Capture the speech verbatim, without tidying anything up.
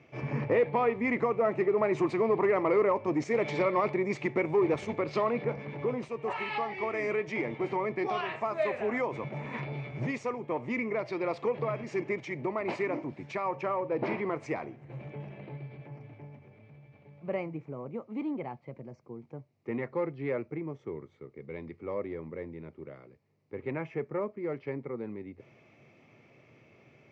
E poi vi ricordo anche che domani sul secondo programma alle ore otto di sera ci saranno altri dischi per voi da Supersonic con il sottoscritto ancora in regia. In questo momento è entrato un pazzo furioso. Vi saluto, vi ringrazio dell'ascolto e a risentirci domani sera a tutti. Ciao ciao da Gigi Marziali. Brandy Florio vi ringrazia per l'ascolto. Te ne accorgi al primo sorso che Brandy Florio è un brandy naturale, perché nasce proprio al centro del Mediterraneo.